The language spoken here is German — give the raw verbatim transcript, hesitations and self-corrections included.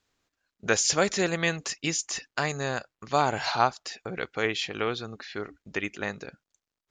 Das zweite Element ist eine wahrhaft europäische Lösung für Drittländer.